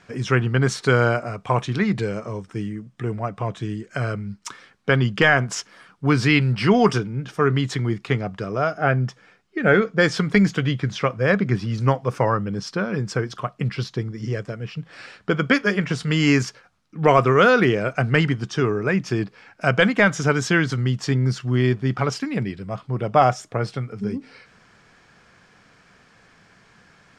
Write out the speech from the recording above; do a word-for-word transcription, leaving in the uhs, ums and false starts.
Israeli minister, uh, party leader of the Blue and White Party, um, Benny Gantz, was in Jordan for a meeting with King Abdullah. And, you know, there's some things to deconstruct there because he's not the foreign minister. And so it's quite interesting that he had that mission. But the bit that interests me is rather earlier, and maybe the two are related, uh, Benny Gantz has had a series of meetings with the Palestinian leader, Mahmoud Abbas, the president of the mm-hmm.